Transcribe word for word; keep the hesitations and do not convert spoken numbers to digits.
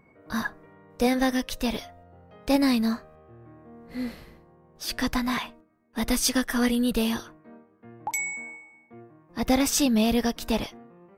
あ、電話が来てる。出ないの？うん、仕方ない。私が代わりに出よう。新しいメールが来てる。